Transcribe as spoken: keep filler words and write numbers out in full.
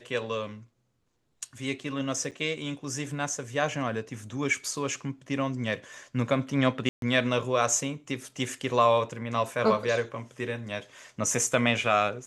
aquele... Vi aquilo e não sei o quê, e inclusive nessa viagem, olha, tive duas pessoas que me pediram dinheiro. Nunca me tinham pedido dinheiro na rua assim, tive, tive que ir lá ao terminal ferroviário para me pedirem dinheiro. Não sei se também já,